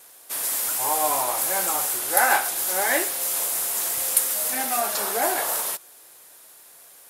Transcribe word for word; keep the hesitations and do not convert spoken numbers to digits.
Oh, how nice is that, eh? How nice is that?